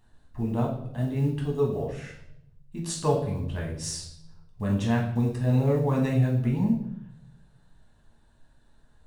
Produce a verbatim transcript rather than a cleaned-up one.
pulled up and into the wash, its stopping place, when Jack will tell her where they have been.